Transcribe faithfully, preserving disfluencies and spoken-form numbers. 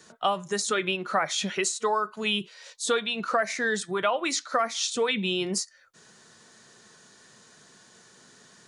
of the soybean crush. Historically, soybean crushers would always crush soybeans